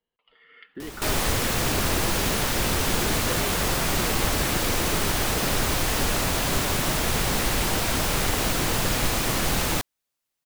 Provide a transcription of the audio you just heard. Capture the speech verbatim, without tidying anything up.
L'école.